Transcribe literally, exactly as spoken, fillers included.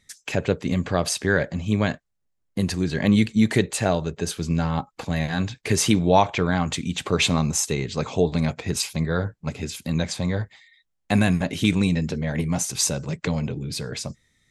kept up the improv spirit, and he went into loser. And you you could tell that this was not planned, because he walked around to each person on the stage, like holding up his finger, like his index finger. And then he leaned into Mary, and he must have said, like, go into loser or something.